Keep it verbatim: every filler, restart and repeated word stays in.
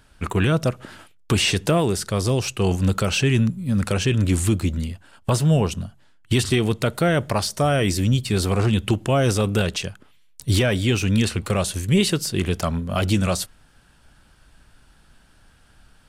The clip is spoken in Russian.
Калькулятор посчитал и сказал, что на каршеринге, на каршеринге выгоднее. Возможно. Если вот такая простая, извините за выражение, тупая задача. Я езжу несколько раз в месяц или там один раз